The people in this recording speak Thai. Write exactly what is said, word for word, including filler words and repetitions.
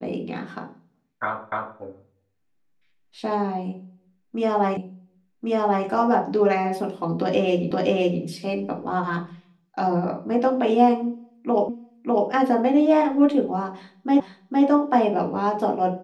อะไรอย่างเงี้ยค่ะครับครับผมใช่มีอะไรมีอะไรก็แบบดูแลส่วนของตัวเองตัวเองอย่างเช่นแบบว่าเอ่อไม่ต้องไปแย่งโหลบโหลบอาจจะไม่ได้แย่งพูดถึงว่าไม่ไม่ต้องไปแบบว่าจอดรถ